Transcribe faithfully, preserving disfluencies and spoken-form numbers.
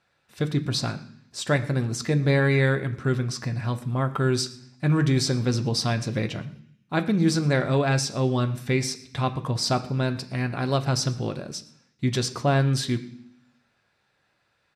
fifty percent, strengthening the skin barrier, improving skin health markers, and reducing visible signs of aging. I've been using their O S zero one face topical supplement, and I love how simple it is. You just cleanse, you